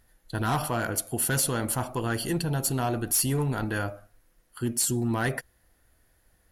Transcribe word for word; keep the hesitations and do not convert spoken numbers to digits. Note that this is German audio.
Danach war er als Professor im Fachbereich Internationale Beziehungen an der Ritsumeikan